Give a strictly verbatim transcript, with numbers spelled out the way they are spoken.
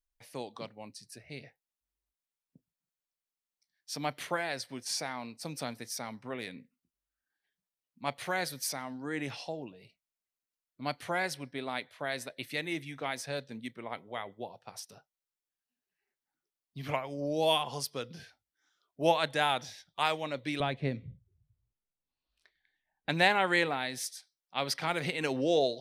I thought God wanted to hear. So my prayers would sound, sometimes they'd sound brilliant. My prayers would sound really holy. And my prayers would be like prayers that if any of you guys heard them, you'd be like, wow, what a pastor. You'd be like, what a husband. What a dad. I want to be like him. And then I realized I was kind of hitting a wall